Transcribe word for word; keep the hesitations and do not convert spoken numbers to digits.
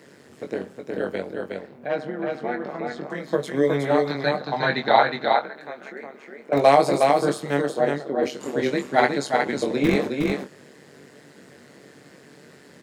But they're, but they're available. They're available. As we reflect on the Supreme Court's ruling, we ought to thank Almighty God, God in a country that allows us, allows us members to worship freely, practice what we believe, believe